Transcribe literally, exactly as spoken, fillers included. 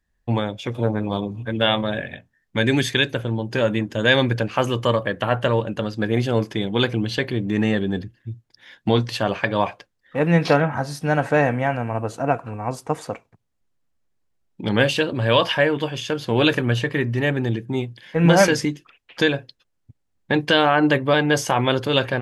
وما شكرا للمعلومة. انت ما, ما دي مشكلتنا في المنطقة دي، انت دايما بتنحاز لطرف. انت حتى لو انت ما سمعتنيش انا قلت ايه، بقول لك المشاكل الدينية بين الاتنين، ما قلتش على حاجة واحدة. يا ابني انت ليه حاسس ان انا فاهم؟ يعني ما انا بسألك، ما انا عايز تفسر. ما ماشي، ما هي واضحة، هي وضوح الشمس، بقول لك المشاكل الدينية بين الاتنين. بس يا المهم. سيدي، طلع انت عندك بقى الناس عمالة تقول لك